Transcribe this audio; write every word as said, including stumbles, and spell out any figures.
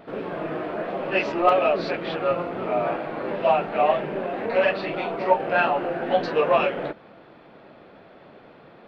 This lower section of uh, lifeguard could actually be dropped down onto the road.